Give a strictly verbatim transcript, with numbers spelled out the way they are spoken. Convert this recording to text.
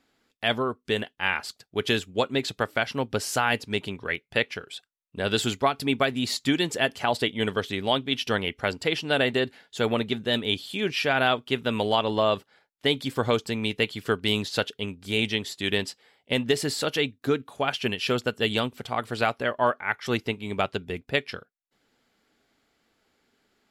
ever been asked, which is what makes a professional besides making great pictures. Now, this was brought to me by the students at Cal State University Long Beach during a presentation that I did, so I want to give them a huge shout out, give them a lot of love. Thank you for hosting me. Thank you for being such engaging students. And this is such a good question. It shows that the young photographers out there are actually thinking about the big picture.